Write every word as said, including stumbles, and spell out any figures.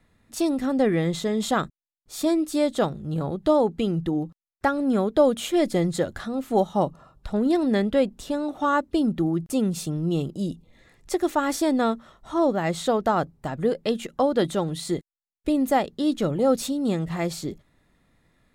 健康的人身上先接种牛痘病毒，当牛痘确诊者康复后，同样能对天花病毒进行免疫。这个发现呢，后来受到 W H O 的重视，并在一九六七年开始